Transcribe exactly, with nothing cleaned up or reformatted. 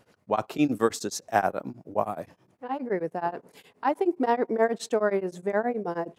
Joaquin versus Adam. Why? I agree with that. I think Mar Marriage Story is very much